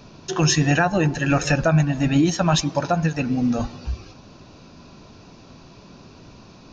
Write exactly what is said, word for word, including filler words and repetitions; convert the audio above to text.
Es considerado entre los certámenes de belleza más importantes del mundo.